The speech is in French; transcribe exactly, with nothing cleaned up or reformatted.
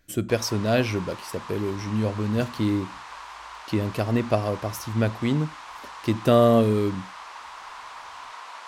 ce personnage bah, qui s'appelle Junior Bonheur, qui est, qui est incarné par, par Steve McQueen, qui est un... Euh,